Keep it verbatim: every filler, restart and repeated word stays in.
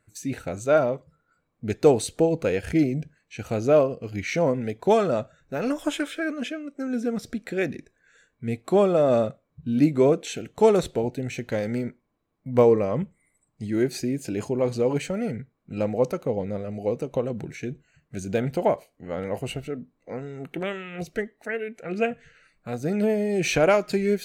אף סי חזר בתור ספורט היחיד שחזר ראשון מכל ה... אני לא חושב שאנשים נותנים לזה מספיק קרדיט. מכל הליגות של כל הספורטים שקיימים בעולם, יו אף סי הצליחו לחזור ראשונים. למרות הקורונה, למרות כל הבולשיט, וזה די מטורף. ואני לא חושב שהם קיבלם מספיק קרדיט על זה. אז הנה, shout out to יו אף